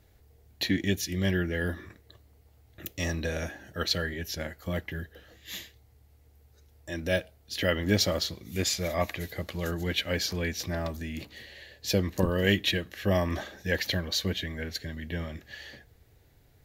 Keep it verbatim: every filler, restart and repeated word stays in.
to its emitter there, and uh, or sorry, its uh, collector, and that's driving this also this uh, optocoupler, which isolates now the seven four oh eight chip from the external switching that it's going to be doing.